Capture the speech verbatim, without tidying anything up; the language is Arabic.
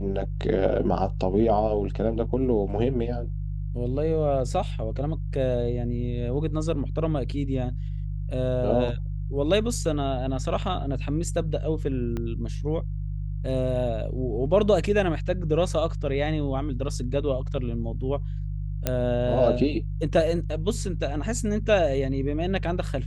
انك آه، مع الطبيعة والكلام ده كله مهم يعني. والله هو صح، هو كلامك آه، يعني وجهة نظر محترمة اكيد يعني. أه اه. والله بص، انا انا صراحة انا اتحمست ابدا قوي في المشروع. أه و- وبرضه اكيد انا محتاج دراسة اكتر يعني، واعمل دراسة جدوى اكتر للموضوع. اه أه اكيد. انت انت- بص، انت انا حاسس ان انت يعني بما انك عندك خلفية